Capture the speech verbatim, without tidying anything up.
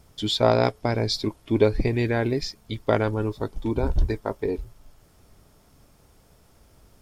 Es usada para estructuras generales y para manufactura de papel.